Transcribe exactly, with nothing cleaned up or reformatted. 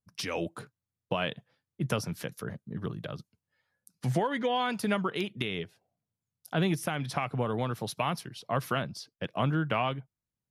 joke, but it doesn't fit for him. It really doesn't. Before we go on to number eight, Dave, I think it's time to talk about our wonderful sponsors, our friends at Underdog